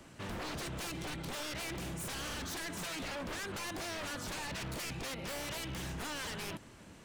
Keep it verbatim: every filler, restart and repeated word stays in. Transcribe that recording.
Who you think you're kidding? Sunshine, so you run by the walls, try to keep it hidden, honey.